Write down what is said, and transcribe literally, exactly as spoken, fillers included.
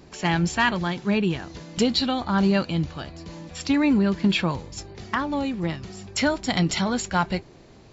X M satellite radio, digital audio input, steering wheel controls, alloy rims, tilt and telescopic